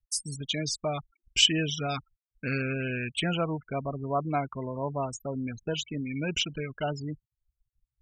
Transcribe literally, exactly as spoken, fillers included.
zwycięstwa przyjeżdża ciężarówka, bardzo ładna, kolorowa, z całym miasteczkiem i my przy tej okazji